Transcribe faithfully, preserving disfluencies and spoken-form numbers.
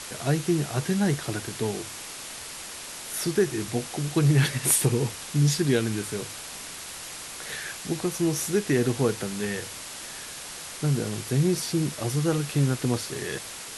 相手に当てない空手と、素手でボッコボコになるやつとに種類あるんですよ。僕はその素手でやる方やったんで、なんであの全身あざだらけになってまして、